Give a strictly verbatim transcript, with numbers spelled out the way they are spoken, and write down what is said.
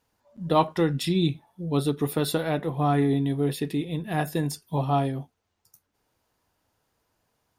Doctor G was a professor at Ohio University in Athens, Ohio.